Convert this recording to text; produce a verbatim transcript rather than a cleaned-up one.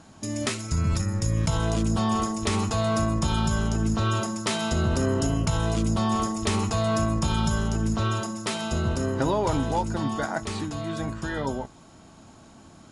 Hello and welcome back to Using Creo.